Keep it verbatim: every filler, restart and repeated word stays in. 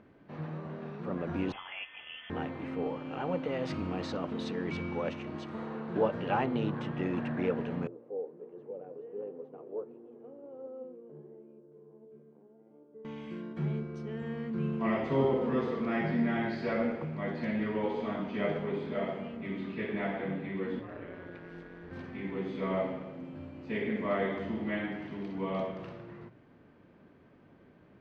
from abuse the night before. And I went to asking myself a series of questions. What did I need to do to be able to move forward? Because what I was doing was not working. On October first of nineteen ninety-seven, my ten-year-old son Jeff was uh, he was kidnapped and he was he was uh, taken by two men to. Uh,